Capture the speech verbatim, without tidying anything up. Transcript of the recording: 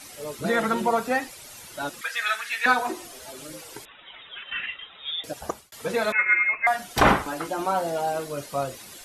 Mesti dapat tempat oce. Mesti dalam musim dia kan. Mesti dalam. Mesti tamal lah buat